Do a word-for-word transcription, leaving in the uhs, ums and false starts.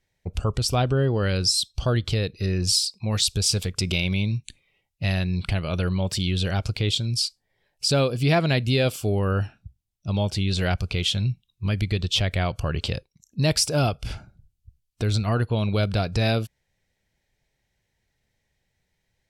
purpose library, whereas PartyKit is more specific to gaming and kind of other multi-user applications. So if you have an idea for a multi-user application, it might be good to check out PartyKit. Next up, there's an article on web dot dev.